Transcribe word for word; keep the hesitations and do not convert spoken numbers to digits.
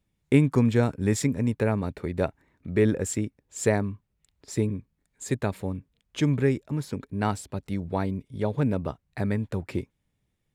ꯏꯪ ꯀꯨꯝꯖꯥ ꯂꯤꯁꯤꯡ ꯑꯅꯤ ꯇꯔꯥꯃꯥꯊꯣꯏꯗ ꯕꯤꯜ ꯑꯁꯤ ꯁꯦꯝ, ꯁꯤꯡ, ꯁꯤꯇꯥꯐꯣꯟ, ꯆꯨꯝꯕ꯭ꯔꯩ ꯑꯃꯁꯨꯡ ꯅꯥꯁꯄꯥꯇꯤ ꯋꯥꯏꯟ ꯌꯥꯎꯍꯟꯅꯕ ꯑꯦꯃꯦꯟꯗ ꯇꯧꯈꯤ꯫